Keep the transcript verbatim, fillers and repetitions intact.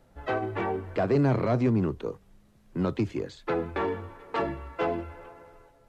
Cadena Radio Minuto. Noticias.